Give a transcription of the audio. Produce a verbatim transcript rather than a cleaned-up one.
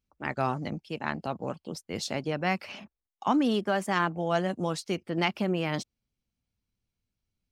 meg a nem kívánt abortuszt és egyebek. Ami igazából most itt nekem ilyen